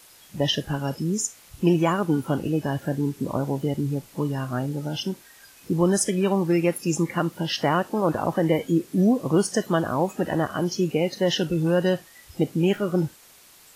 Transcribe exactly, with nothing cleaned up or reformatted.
Wäscheparadies. Milliarden von illegal verdienten Euro werden hier pro Jahr reingewaschen. Die Bundesregierung will jetzt diesen Kampf verstärken und auch in der E U rüstet man auf mit einer Anti-Geldwäsche-Behörde mit mehreren